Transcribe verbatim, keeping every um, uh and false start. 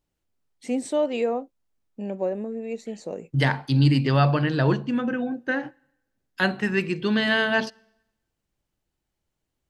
Sin sodio, no podemos vivir sin sodio. Ya, y mire, y te voy a poner la última pregunta antes de que tú me hagas